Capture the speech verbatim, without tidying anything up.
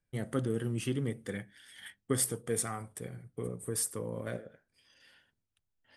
e poi dovermi ci rimettere, questo è pesante, que- questo è...